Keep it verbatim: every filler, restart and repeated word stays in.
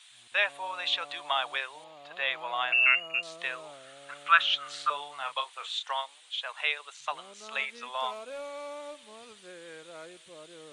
Therefore they shall do my will, today while I am earth still. And flesh and soul, now both are strong, shall hail the sullen slaves along.